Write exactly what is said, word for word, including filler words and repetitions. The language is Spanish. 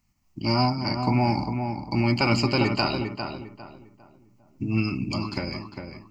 Ah, como, como, como internet satelital. Mm, ok.